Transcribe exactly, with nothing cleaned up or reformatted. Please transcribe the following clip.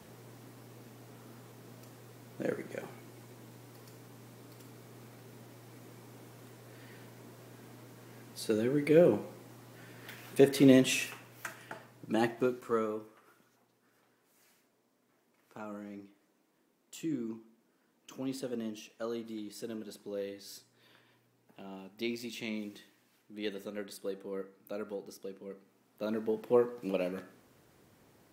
There we go. So there we go. fifteen inch MacBook Pro powering two twenty-seven inch L E D cinema displays, uh, daisy chained via the Thunder display port, Thunderbolt display port, Thunderbolt port, whatever.